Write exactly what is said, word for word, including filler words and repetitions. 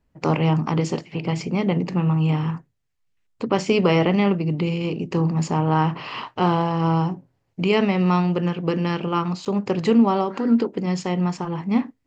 kantor yang ada sertifikasinya dan itu memang ya itu pasti bayarannya lebih gede gitu. Masalah eh, dia memang benar-benar langsung terjun walaupun untuk penyelesaian masalahnya